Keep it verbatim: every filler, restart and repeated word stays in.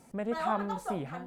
ไม่ได้ทำสี่ห้า